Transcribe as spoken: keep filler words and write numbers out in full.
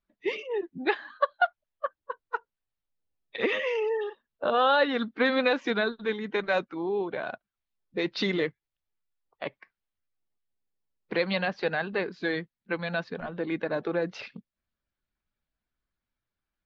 Ay, el Premio Nacional de Literatura de Chile. Ec. Premio Nacional de, sí, Premio Nacional de Literatura de Chile.